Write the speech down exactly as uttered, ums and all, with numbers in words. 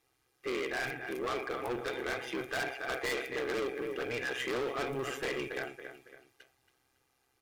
Teheran, igual que moltes grans ciutats, pateix de greu contaminació atmosfèrica.